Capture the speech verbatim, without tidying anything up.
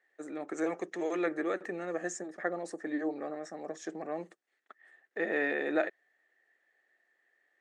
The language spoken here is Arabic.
لو ك زي ما كنت باقول لك دلوقتي إن أنا باحس إن في حاجة ناقصة في اليوم، لو أنا مثلًا ما رُحتش اتمرّنت آآ لأ